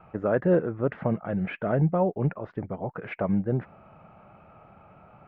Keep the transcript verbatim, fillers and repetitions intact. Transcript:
Die Seite wird von einem Steinbau und aus dem Barock stammenden